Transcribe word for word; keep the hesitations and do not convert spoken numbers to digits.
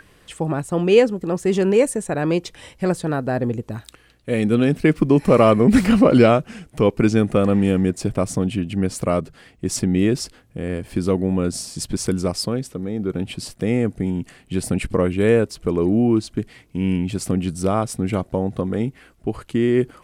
de formação, mesmo que não seja necessariamente relacionada à área militar? É, ainda não entrei para o doutorado, não tem que avaliar. Estou apresentando a minha, minha dissertação de, de mestrado esse mês. É, fiz algumas especializações também durante esse tempo, em gestão de projetos pela U S P, em gestão de desastres no Japão também, porque